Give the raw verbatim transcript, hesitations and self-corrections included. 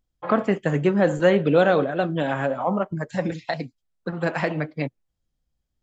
فكرت انت هتجيبها ازاي بالورقه والقلم، عمرك ما هتعمل حاجه، تفضل قاعد مكانك.